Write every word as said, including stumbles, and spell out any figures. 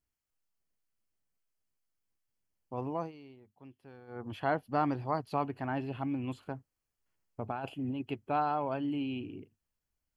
والله كنت مش عارف بعمل، واحد صاحبي كان عايز يحمل نسخة، فبعت لي اللينك بتاعها وقال لي